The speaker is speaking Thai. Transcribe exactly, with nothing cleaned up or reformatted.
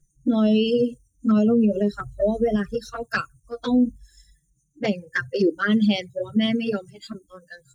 น้อยน้อยลงเยอะเลยค่ะเพราะว่าเวลาที่เข้ากะก็ต้องแบ่งกลับไปอยู่บ้านแทนเพราะว่าแม่ไม่ยอมให้ทำตอนกลางคืน